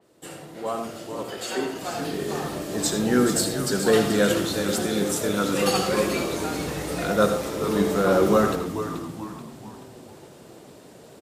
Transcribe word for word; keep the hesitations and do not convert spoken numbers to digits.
One twelve H P. It's a new, it's, it's a baby, as we say, still it still has a lot of pain. Uh, that we've uh, worked